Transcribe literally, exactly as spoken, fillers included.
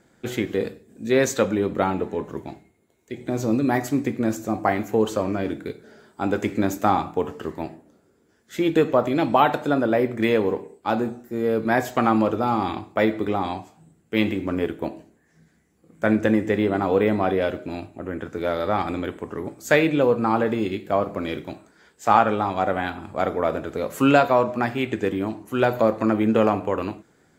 Sheet JSW brand போட்டிருக்கோம். Thickness வந்து maximum thickness தான் பாயிண்ட் ஃபோர் செவன் தான் இருக்குது. அந்த திக்னஸ் தான் போட்டுட்ருக்கோம். ஷீட்டு பார்த்தீங்கன்னா பாட்டத்தில் அந்த லைட் கிரே வரும், அதுக்கு மேட்ச் பண்ண மாதிரி தான் பைப்புக்கெலாம் பெயிண்டிங் பண்ணியிருக்கோம். தனித்தனி தெரிய வேணாம், ஒரே மாதிரியாக இருக்கணும் அப்படின்றதுக்காக தான் அந்த மாதிரி போட்டிருக்கோம். சைடில் ஒரு நாலடி கவர் பண்ணியிருக்கோம், சாரெல்லாம் வர வே வரக்கூடாதுன்றதுக்காக. ஃபுல்லாக கவர் பண்ணால் ஹீட்டு தெரியும், ஃபுல்லாக கவர் பண்ணால் விண்டோலாம் போடணும்.